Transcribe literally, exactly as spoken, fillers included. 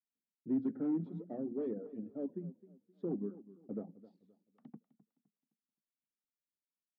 These occurrences are rare in healthy, sober adults.